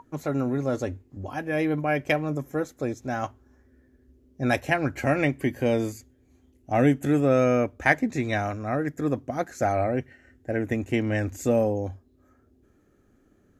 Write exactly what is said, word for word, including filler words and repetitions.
I'm starting to realize, like, why did I even buy a cabinet in the first place now? And I can't return it because I already threw the packaging out, and I already threw the box out, I already, that everything came in, so